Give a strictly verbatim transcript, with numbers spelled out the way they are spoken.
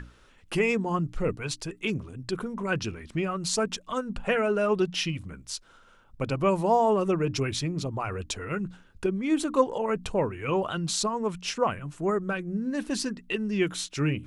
came on purpose to England to congratulate me on such unparalleled achievements. But above all other rejoicings on my return, the musical oratorio and song of triumph were magnificent in the extreme.